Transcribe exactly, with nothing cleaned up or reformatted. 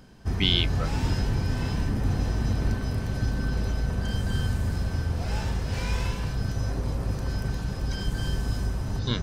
beam. Hmm.